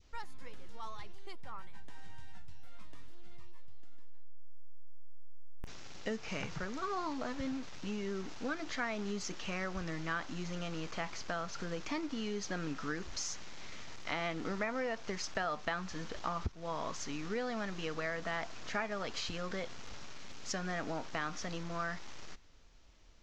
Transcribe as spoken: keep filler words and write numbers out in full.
frustrated while I pick on it. Okay, for level eleven, you want to try and use the care when they're not using any attack spells, because they tend to use them in groups. And remember that their spell bounces off walls, so you really want to be aware of that. Try to like shield it, so then it won't bounce anymore.